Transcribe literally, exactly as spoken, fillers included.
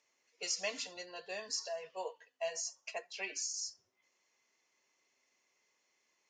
is mentioned in the Domesday Book as Catrice.